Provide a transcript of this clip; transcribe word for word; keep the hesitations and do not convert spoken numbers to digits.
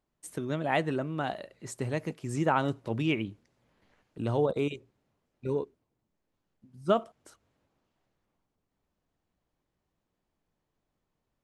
الاستخدام العادل لما استهلاكك يزيد عن الطبيعي، اللي هو ايه؟ اللي هو بالظبط.